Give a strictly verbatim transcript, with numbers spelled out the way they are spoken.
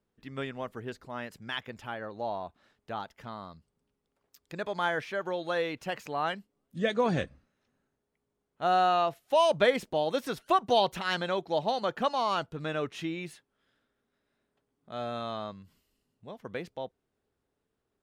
fifty million one for his clients, McIntyre Law dot com. Knippelmeyer Chevrolet text line. Yeah, go ahead. Uh, fall baseball. This is football time in Oklahoma. Come on, pimento cheese. Um, well, for baseball